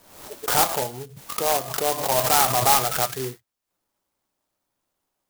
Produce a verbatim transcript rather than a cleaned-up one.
ครับผมก็ก็พอทราบมาบ้างแล้วครับพี่